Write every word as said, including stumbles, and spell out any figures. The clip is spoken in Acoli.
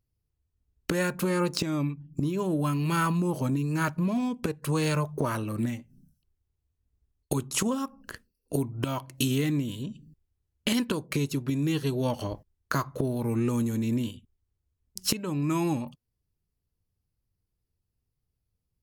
Pe atwero cam ni wang ma moko ni ngat mo pe twero kwalone. Ocwak odok iye ni ento keco bineki woko ka kuro lonyo ni ni. Ci dong nongo